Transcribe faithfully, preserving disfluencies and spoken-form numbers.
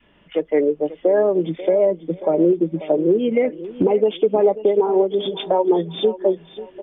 fraternização, de festas com amigos e família, mas acho que vale a pena hoje a gente dar umas dicas